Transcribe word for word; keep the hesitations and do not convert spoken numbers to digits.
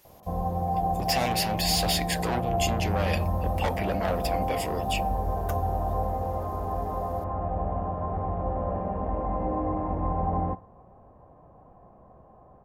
The town is home to Sussex Golden Ginger Ale, a popular maritime beverage.